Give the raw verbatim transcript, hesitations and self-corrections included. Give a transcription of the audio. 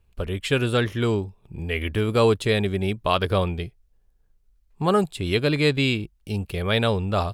పరీక్ష రిజల్ట్లు నెగెటివ్గా వచ్చాయని విని బాధగా ఉంది. మనం చెయ్యగలిగేది ఇంకేమైనా ఉందా?